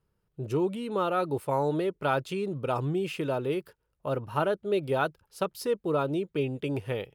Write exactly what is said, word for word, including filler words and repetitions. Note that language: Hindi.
जोगीमारा गुफाओं में प्राचीन ब्राह्मी शिलालेख और भारत में ज्ञात सबसे पुरानी पेंटिंग हैं।